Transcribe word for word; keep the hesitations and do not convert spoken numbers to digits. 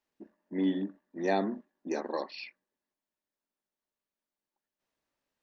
Mill, nyam i arròs.